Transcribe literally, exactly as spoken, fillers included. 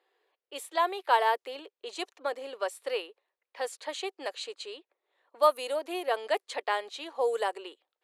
इस्लामी काळातील इजिप्तमधील वस्त्रे ठसठशीत नक्षीची व विरोधी रंगच्छटांची होऊ लागली.